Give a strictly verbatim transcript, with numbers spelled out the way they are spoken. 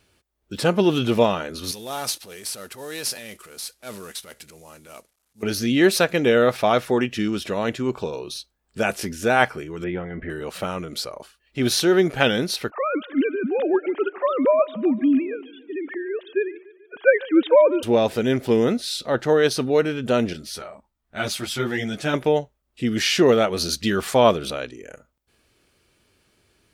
The Temple of the Divines was the last place Sartorius Ancrus ever expected to wind up. But as the year Second Era five forty-two was drawing to a close, that's exactly where the young Imperial found himself. He was serving penance for working for the crime boss Bobelius in Imperial City. Thanks to his father's wealth and influence, Artorius avoided a dungeon cell. As for serving in the temple, he was sure that was his dear father's idea.